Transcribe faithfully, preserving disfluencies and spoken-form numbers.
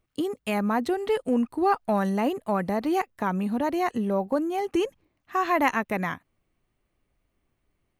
ᱤᱧ ᱮᱢᱟᱡᱚᱱ ᱨᱮ ᱩᱱᱠᱩᱣᱟᱜ ᱚᱱᱞᱟᱭᱤᱱ ᱚᱨᱰᱟᱨ ᱨᱮᱭᱟᱜ ᱠᱟᱹᱢᱤᱦᱚᱨᱟ ᱨᱮᱭᱟᱜ ᱞᱚᱜᱚᱱ ᱧᱮᱞᱛᱮᱧ ᱦᱟᱦᱟᱲᱟᱜ ᱟᱠᱟᱱᱟ ᱾